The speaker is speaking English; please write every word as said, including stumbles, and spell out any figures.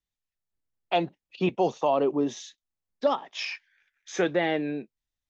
and people thought it was Dutch. So then